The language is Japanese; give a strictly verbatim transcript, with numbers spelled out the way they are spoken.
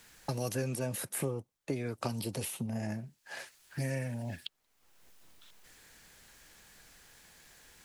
あの、全然普通っていう感じですね。ええ。